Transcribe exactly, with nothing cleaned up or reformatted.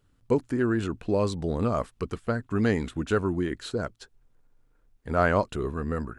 Both theories are plausible enough, but the fact remains whichever we accept. And I ought to have remembered.